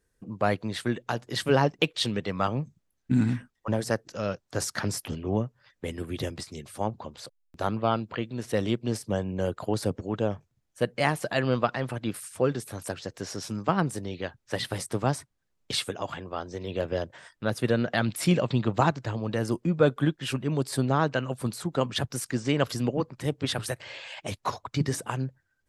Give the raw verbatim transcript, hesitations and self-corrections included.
Biken. Ich will halt, ich will halt Action mit dem machen. Mhm. Und habe gesagt, äh, das kannst du nur, wenn du wieder ein bisschen in Form kommst. Dann war ein prägendes Erlebnis, mein äh, großer Bruder, sein erster Ironman war einfach die Volldistanz. Da habe ich gesagt, das ist ein Wahnsinniger. Sag ich, weißt du was? Ich will auch ein Wahnsinniger werden. Und als wir dann am Ziel auf ihn gewartet haben und er so überglücklich und emotional dann auf uns zukam, ich habe das gesehen auf diesem roten Teppich, habe ich gesagt, ey, guck dir das an.